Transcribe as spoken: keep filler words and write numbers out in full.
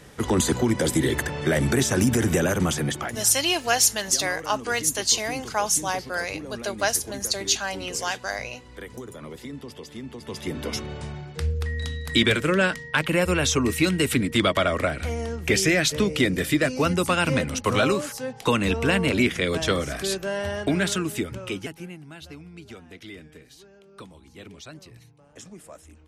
Con Securitas Direct, la empresa líder de alarmas en España. The City of Westminster operates the Charing Cross Library with the Westminster Chinese Library. Recuerda novecientos, doscientos, doscientos. Iberdrola ha creado la solución definitiva para ahorrar. Que seas tú quien decida cuándo pagar menos por la luz con el plan Elige ocho horas. Una solución que ya tienen más de un millón de clientes, como Guillermo Sánchez. Es muy fácil.